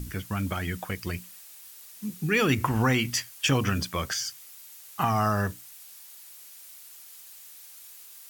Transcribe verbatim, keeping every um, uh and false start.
just run by you quickly. Really great children's books are